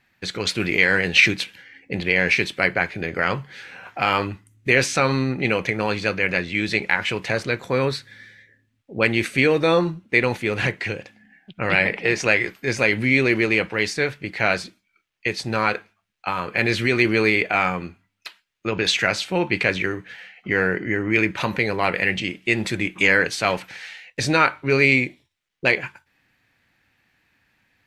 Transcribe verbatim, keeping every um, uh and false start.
just goes through the air and shoots into the air and shoots right back into the ground. Um, there's some, you know, technologies out there that's using actual Tesla coils. When you feel them, they don't feel that good. All right. Okay. It's like, it's like really, really abrasive because it's not, um, and it's really, really um, a little bit stressful because you're, you're, you're really pumping a lot of energy into the air itself. It's not really like,